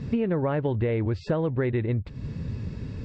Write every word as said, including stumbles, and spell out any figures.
Thean Arrival Day was celebrated in